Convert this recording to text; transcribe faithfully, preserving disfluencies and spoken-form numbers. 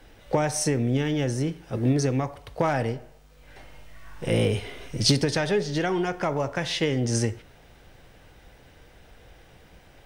kwase munyanyazi agumize makutware eh ikito cyacho kigira unakabwa kashengize